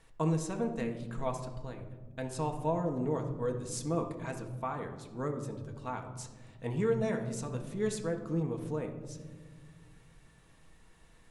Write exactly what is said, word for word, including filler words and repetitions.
On the seventh day he crossed a plain, and saw far in the north where the smoke as of fires rose into the clouds, and here and there he saw the fierce red gleam of flames.